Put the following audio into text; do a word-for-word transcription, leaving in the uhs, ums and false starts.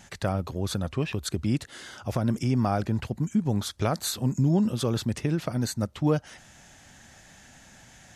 Hektar große Naturschutzgebiet auf einem ehemaligen Truppenübungsplatz und nun soll es mit Hilfe eines Natur